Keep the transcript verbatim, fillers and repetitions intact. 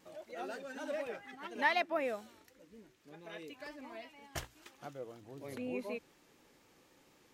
Dale, pollo. La práctica se muestra. Ah, pero con impulso. Sí, sí.